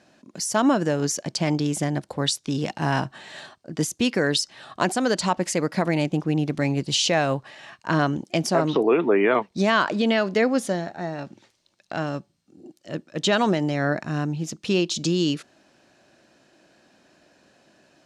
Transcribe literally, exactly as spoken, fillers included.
some of those attendees and, of course, the uh, the speakers on some of the topics they were covering, I think we need to bring to the show. Um, and so Absolutely, I'm, yeah. Yeah, you know, there was a, a, a, a gentleman there. Um, he's a P H D